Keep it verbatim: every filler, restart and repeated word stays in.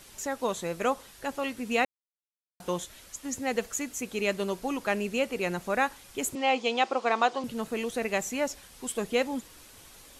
εξακόσια ευρώ καθ' όλη τη διάρκεια. Στη συνέντευξή της, η κυρία Αντωνοπούλου κάνει ιδιαίτερη αναφορά και στη νέα γενιά προγραμμάτων κοινοφελούς εργασίας που στοχεύουν